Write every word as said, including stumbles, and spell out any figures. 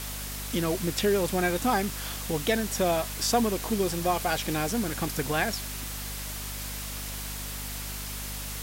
you know, materials one at a time. We'll get into some of the kulos involved for Ashkenazim when it comes to glass.